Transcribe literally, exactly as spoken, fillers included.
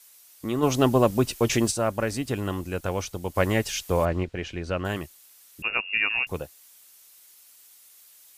Не нужно было быть очень сообразительным для того, чтобы понять, что они пришли за нами. Куда?